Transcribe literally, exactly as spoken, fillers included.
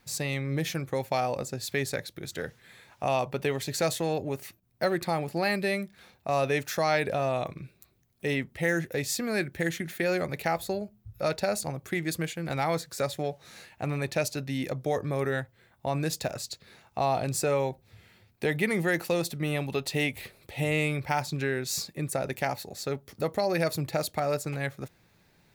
same mission profile as a SpaceX booster. Uh, but they were successful with every time with landing. Uh, they've tried um, a par- a simulated parachute failure on the capsule uh, test on the previous mission, and that was successful. And then they tested the abort motor on this test. Uh, and so they're getting very close to being able to take paying passengers inside the capsule. So they'll probably have some test pilots in there for the